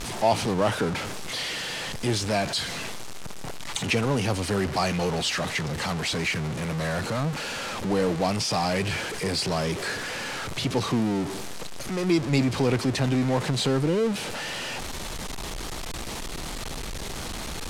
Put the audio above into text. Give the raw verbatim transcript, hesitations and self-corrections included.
off the record is that generally have a very bimodal structure in the conversation in America, where one side is like people who maybe maybe politically tend to be more conservative,